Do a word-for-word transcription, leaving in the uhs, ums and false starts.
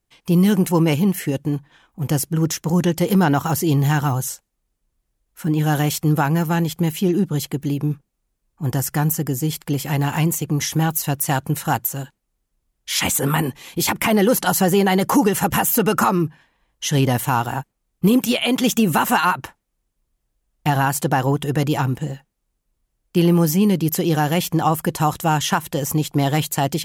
die nirgendwo mehr hinführten, und das Blut sprudelte immer noch aus ihnen heraus. Von ihrer rechten Wange war nicht mehr viel übrig geblieben, und das ganze Gesicht glich einer einzigen schmerzverzerrten Fratze. »Scheiße, Mann, ich hab keine Lust, aus Versehen eine Kugel verpasst zu bekommen«, schrie der Fahrer. »Nehmt ihr endlich die Waffe ab!« Er raste bei Rot über die Ampel. Die Limousine, die zu ihrer Rechten aufgetaucht war, schaffte es nicht mehr rechtzeitig